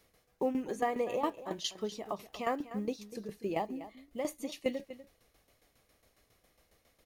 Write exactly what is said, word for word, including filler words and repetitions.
Um seine Erbansprüche auf Kärnten nicht zu gefährden, lässt sich Philipp